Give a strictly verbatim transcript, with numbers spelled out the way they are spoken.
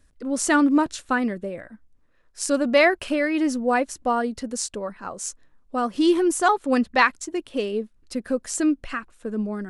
It will sound much finer there." So the bear carried his wife's body to the storehouse, while he himself went back to the cave to cook some pap for the mourner.